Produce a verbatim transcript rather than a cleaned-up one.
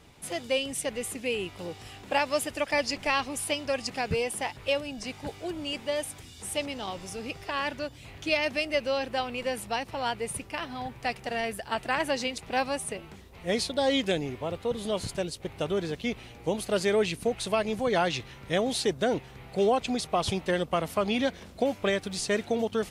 Procedência desse veículo. Para você trocar de carro sem dor de cabeça, eu indico Unidas Seminovos. O Ricardo, que é vendedor da Unidas, vai falar desse carrão que está aqui atrás, atrás da gente para você. É isso daí, Dani. Para todos os nossos telespectadores aqui, vamos trazer hoje Volkswagen Voyage. É um sedã com ótimo espaço interno para a família, completo de série com motor